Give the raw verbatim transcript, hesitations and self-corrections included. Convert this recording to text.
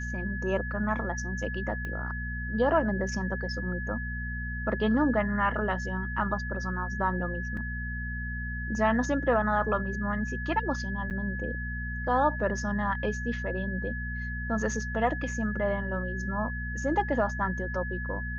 sentir que una relación sea equitativa, yo realmente siento que es un mito, porque nunca en una relación ambas personas dan lo mismo. O sea, no siempre van a dar lo mismo, ni siquiera emocionalmente. Cada persona es diferente. Entonces, esperar que siempre den lo mismo, siento que es bastante utópico.